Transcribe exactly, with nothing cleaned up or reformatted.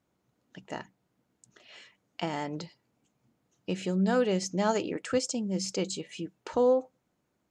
like that. And if you'll notice, now that you're twisting this stitch, if you pull